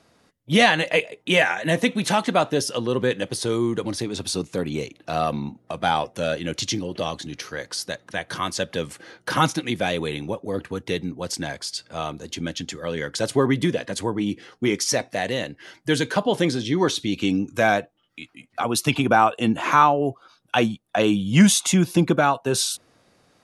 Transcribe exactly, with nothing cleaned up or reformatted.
Yeah, and I, yeah, and I think we talked about this a little bit in episode, I want to say it was episode thirty-eight, um, about the, you know, teaching old dogs new tricks, that that concept of constantly evaluating what worked, what didn't, what's next, um, that you mentioned to earlier, because that's where we do that. That's where we we accept that in. There's a couple of things as you were speaking that I was thinking about in how I I used to think about this